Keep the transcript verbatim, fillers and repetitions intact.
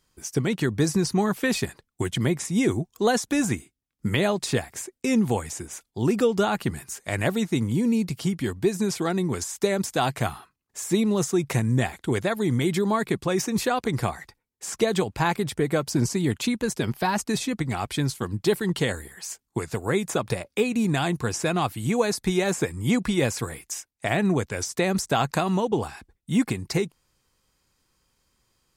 to make your business more efficient, which makes you less busy. Mail checks, invoices, legal documents, and everything you need to keep your business running with Stamps dot com. Seamlessly connect with every major marketplace and shopping cart. Schedule package pickups and see your cheapest and fastest shipping options from different carriers, with rates up to eighty-nine percent off U S P S and U P S rates. And with the Stamps dot com mobile app, you can take